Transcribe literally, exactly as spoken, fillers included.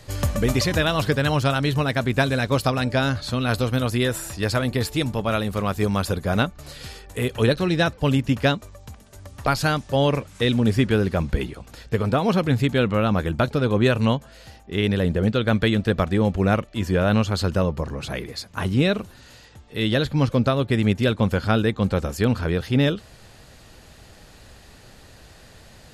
veintisiete grados que tenemos ahora mismo en la capital de la Costa Blanca, son las dos menos diez, ya saben que es tiempo para la información más cercana. Eh, hoy la actualidad política pasa por el municipio del Campello. Te contábamos al principio del programa que el pacto de gobierno en el Ayuntamiento del Campello entre Partido Popular y Ciudadanos ha saltado por los aires. Ayer eh, ya les hemos contado que dimitía el concejal de contratación, Javier Ginel,